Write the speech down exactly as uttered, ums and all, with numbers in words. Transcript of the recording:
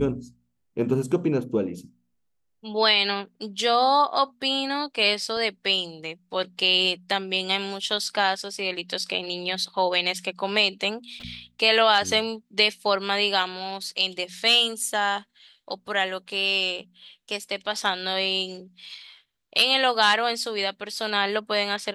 Entonces, ¿qué opinas tú, Alicia? Bueno, yo opino que eso depende, porque también hay muchos casos y delitos que hay niños jóvenes que cometen, que lo Sí. hacen de forma, digamos, en defensa o por algo que, que esté pasando en, en el hogar o en su vida personal, lo pueden hacer